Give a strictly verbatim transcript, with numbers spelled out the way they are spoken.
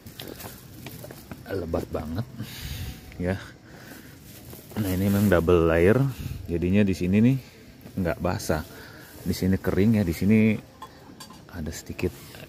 lebat banget ya. Nah ini memang double layer, jadinya di sini nih nggak basah, di sini kering ya, di sini ada sedikit